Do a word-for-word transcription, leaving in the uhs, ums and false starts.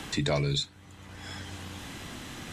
dollars.